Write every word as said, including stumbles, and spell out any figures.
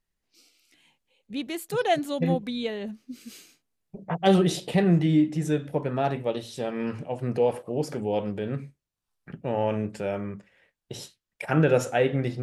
Wie bist du denn so mobil? Also ich kenne die, diese Problematik, weil ich ähm, auf dem Dorf groß geworden bin. Und ähm, ich kannte das eigentlich